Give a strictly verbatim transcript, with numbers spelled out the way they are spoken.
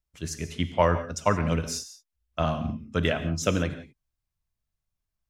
just like a T part, it's hard to notice. Um, but yeah, when something like